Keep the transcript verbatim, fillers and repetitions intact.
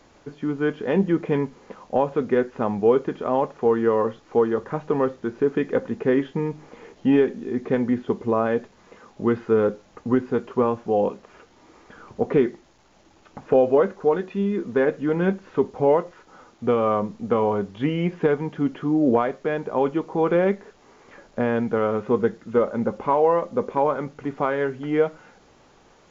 usage, and you can also get some voltage out for your for your customer specific application. Here it can be supplied with a with a twelve volts. Okay, for voice quality, that unit supports the the G seven twenty-two wideband audio codec, and uh, so the the and the power the power amplifier here